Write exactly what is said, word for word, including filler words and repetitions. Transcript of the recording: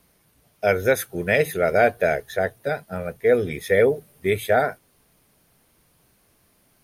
Es desconeix la data exacta en què el Liceu deixà.